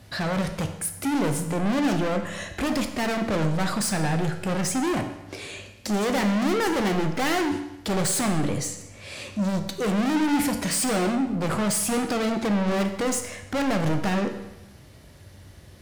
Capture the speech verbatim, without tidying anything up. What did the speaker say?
trabajadores textiles de Nueva York protestaron por los bajos salarios que recibían, que eran menos de la mitad que los hombres, y en una manifestación dejó ciento veinte muertes por la brutal